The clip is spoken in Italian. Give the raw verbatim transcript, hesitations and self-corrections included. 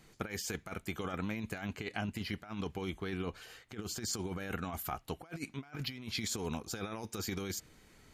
espresse particolarmente, anche anticipando poi quello che lo stesso governo ha fatto. Quali margini ci sono se la lotta si dovesse